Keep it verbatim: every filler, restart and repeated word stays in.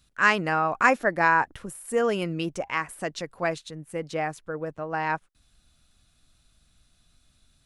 "I know, I forgot. 'Twas silly in me to ask such a question," said Jasper with a laugh.